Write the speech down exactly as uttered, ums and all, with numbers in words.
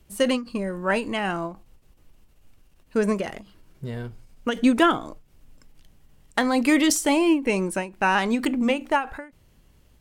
sitting here right now who isn't gay. Yeah. Like, you don't. And, like, you're just saying things like that, and you could make that person